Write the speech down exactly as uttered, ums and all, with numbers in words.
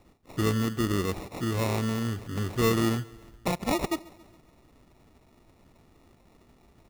pyramidry rozstříhány z nizeru.